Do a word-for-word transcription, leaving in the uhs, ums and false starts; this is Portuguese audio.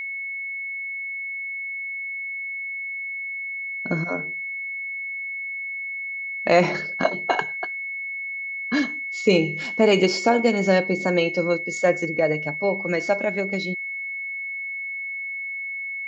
Aham. É, sim. Peraí, deixa eu só organizar meu pensamento. Eu vou precisar desligar daqui a pouco, mas só para ver o que a gente